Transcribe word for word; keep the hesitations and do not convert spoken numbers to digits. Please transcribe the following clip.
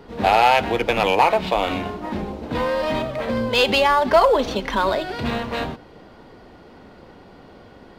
Ah, uh, it would have been a lot of fun. Maybe I'll go with you, Cully.